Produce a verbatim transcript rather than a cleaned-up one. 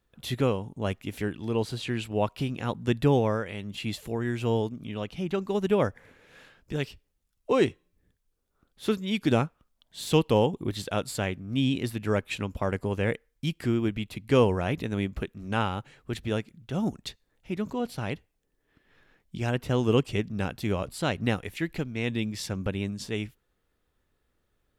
to go. Like if your little sister's walking out the door and she's four years old, and you're like, hey, don't go out the door. Be like, oi, soto ni iku na. Soto, which is outside. Ni is the directional particle there. Iku would be to go, right? And then we put na, which would be like, don't. Hey, don't go outside. You got to tell a little kid not to go outside. Now, if you're commanding somebody and say,